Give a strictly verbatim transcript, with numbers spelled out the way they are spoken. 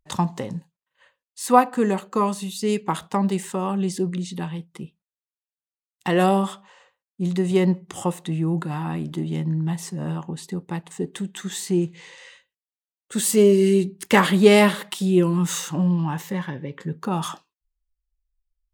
trentaine, soit que leurs corps usés par tant d'efforts les obligent d'arrêter. Alors, ils deviennent profs de yoga, ils deviennent masseurs, ostéopathes, tous ces, tous ces carrières qui ont, ont affaire avec le corps.